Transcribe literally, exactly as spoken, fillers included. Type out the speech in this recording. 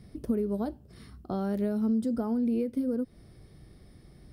थोड़ी बहुत। और हम जो गाउन लिए थे वो